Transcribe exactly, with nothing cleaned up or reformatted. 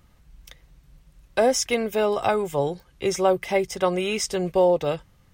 Erskineville Oval is located on the eastern border.